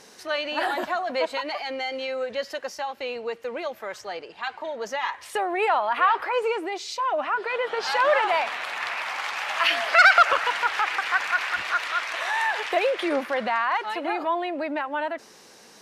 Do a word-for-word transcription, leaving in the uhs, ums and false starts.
Lady on television, and then you just took a selfie with the real First Lady. How cool was that? Surreal. How yeah. crazy is this show? How great is this show today? Thank you for that. We've only we've met one other.